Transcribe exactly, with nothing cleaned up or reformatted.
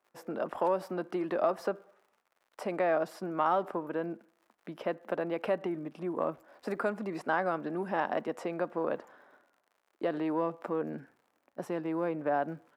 sådan, og prøver sådan at dele det op, så tænker jeg også sådan meget på, hvordan, vi kan, hvordan jeg kan dele mit liv op. Så det er kun fordi, vi snakker om det nu her, at jeg tænker på, at jeg lever på en, altså jeg lever i en verden,